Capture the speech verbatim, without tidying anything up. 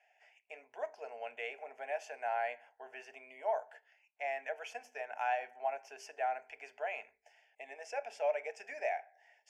in Brooklyn one day when Vanessa and I were visiting New York. And ever since then, I've wanted to sit down and pick his brain. And in this episode, I get to do that.